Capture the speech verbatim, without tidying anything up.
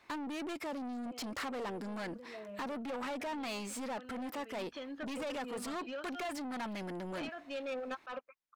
आं बे बेकारिनि उनथिं थाबायलांदोंमोन आरो बेवहाय गारनाय जिरादफोरनि थाखाय बे जायगाखौ जोबोद गाज्रि मोनामनाय मोनदोंमोन।